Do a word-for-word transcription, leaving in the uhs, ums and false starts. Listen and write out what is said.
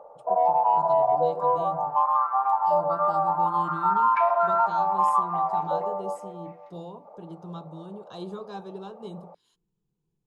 tipo, botava boneca dentro. Aí eu botava a banheirinha, botava assim uma camada desse pó pra ele tomar banho, aí jogava ele lá dentro.